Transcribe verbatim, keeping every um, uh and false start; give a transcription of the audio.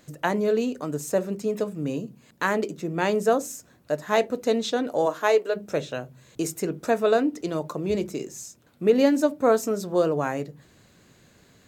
annually on the seventeenth of May, and it reminds us that hypertension or high blood pressure is still prevalent in our communities. Millions of persons worldwide